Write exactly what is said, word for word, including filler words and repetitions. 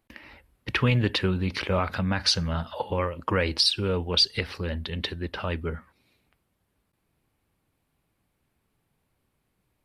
Between the two the Cloaca Maxima or Great Sewer was effluent into the Tiber.